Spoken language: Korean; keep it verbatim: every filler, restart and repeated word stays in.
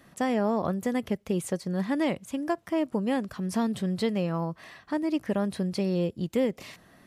맞아요. 언제나 곁에 있어주는 하늘 생각해보면 감사한 존재네요. 하늘이 그런 존재이듯